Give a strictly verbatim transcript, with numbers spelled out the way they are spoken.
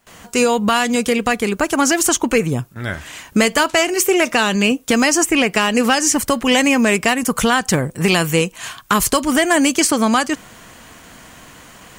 μπάνιο κλπ. Και, και μαζεύεις τα σκουπίδια. Ναι. Μετά παίρνεις τη λεκάνη και μέσα στη λεκάνη βάζεις αυτό που λένε οι Αμερικάνοι το clutter. Δηλαδή αυτό που δεν ανήκει στο δωμάτιο.